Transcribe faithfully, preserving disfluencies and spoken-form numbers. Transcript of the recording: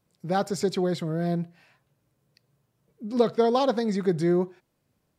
that's a situation we're in. Look, there are a lot of things you could do.